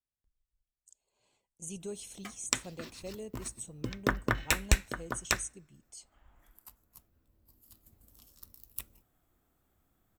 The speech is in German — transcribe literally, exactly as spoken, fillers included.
Sie durchfließt von der Quelle bis zur Mündung rheinland-pfälzisches Gebiet.